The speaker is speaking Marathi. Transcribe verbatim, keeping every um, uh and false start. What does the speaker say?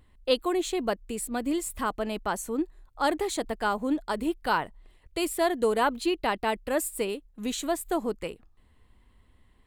एकोणीसशे बत्तीस मधील स्थापनेपासून अर्धशतकाहून अधिक काळ ते सर दोराबजी टाटा ट्रस्टचे विश्वस्त होते.